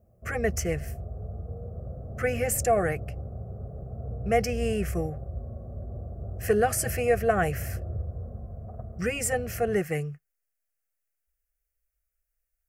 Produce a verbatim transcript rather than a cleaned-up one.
primitive, prehistoric, medieval, philosophy of life, reason for living.